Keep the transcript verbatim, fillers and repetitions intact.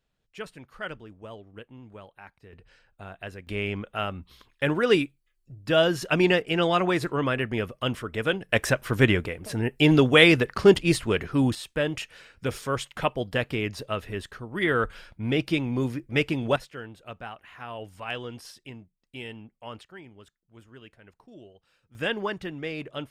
just incredibly well written, well acted uh, as a game, um, and really does, I mean, in a lot of ways it reminded me of Unforgiven, except for video games. And in the way that Clint Eastwood, who spent the first couple decades of his career making movie, making Westerns about how violence in in on screen was was really kind of cool, then went and made